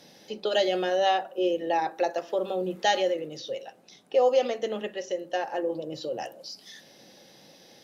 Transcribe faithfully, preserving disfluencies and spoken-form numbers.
opositora llamada eh, la Plataforma Unitaria de Venezuela, que obviamente nos representa a los venezolanos.